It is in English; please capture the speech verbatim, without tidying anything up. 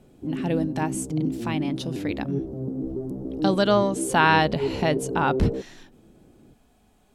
and how to invest in financial freedom. A little sad heads up.